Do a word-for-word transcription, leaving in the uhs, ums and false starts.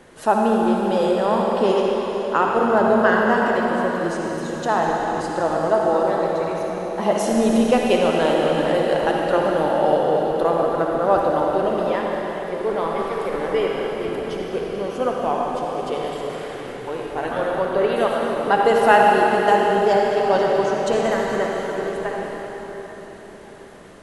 famiglie in meno che aprono una domanda anche nei confronti dei servizi sociali, perché si trovano lavoro, eh, significa che non, non trovano, o, o trovano per la prima volta un'autonomia economica che non avevano, quindi cinque, non sono pochi, cinque ce ne sono, poi paragono con Torino, ma per farvi, per darvi l'idea di che cosa può succedere anche da